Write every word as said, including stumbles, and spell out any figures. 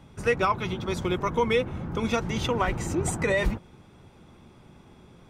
legal que a gente vai escolher para comer. Então já deixa o like, se inscreve.